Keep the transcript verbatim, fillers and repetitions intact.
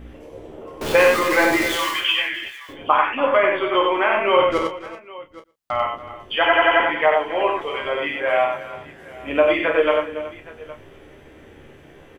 Sei un grandissimo vicino, ma io penso che un anno ha già cambiato molto nella vita, nella vita della